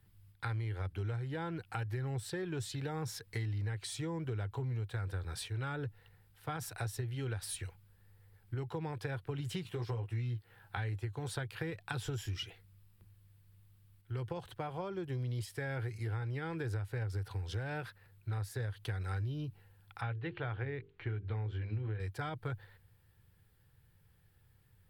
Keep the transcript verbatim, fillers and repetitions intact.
Amir Abdollahian a dénoncé le silence et l'inaction de la communauté internationale face à ces violations. Le commentaire politique d'aujourd'hui a été consacré à ce sujet. Le porte-parole du ministère iranien des Affaires étrangères, Nasser Kanani, a déclaré que dans une nouvelle étape,